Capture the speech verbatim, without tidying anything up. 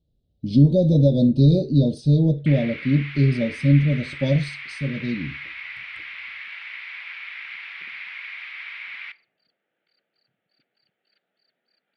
Juga de davanter i el seu actual equip és el Centre d'Esports Sabadell.